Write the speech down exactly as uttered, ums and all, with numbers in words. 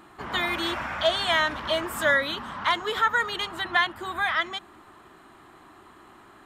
thirty a m in Surrey, and we have our meetings in Vancouver and